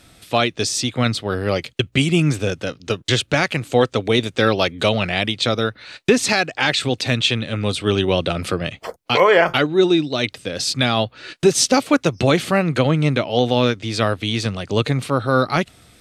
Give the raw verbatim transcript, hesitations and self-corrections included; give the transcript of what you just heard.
fight, the sequence where like the beatings, the, the the just back and forth, the way that they're like going at each other. This had actual tension and was really well done for me. I, oh yeah, I really liked this. Now the stuff with the boyfriend going into all of all these R Vs and like looking for her, I